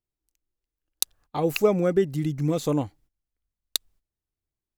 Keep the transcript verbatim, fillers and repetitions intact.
Aufua muai be diri juma sono.